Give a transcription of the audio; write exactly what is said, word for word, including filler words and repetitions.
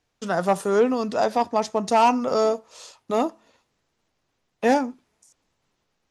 einfach füllen und einfach mal spontan, äh, ne? Ja.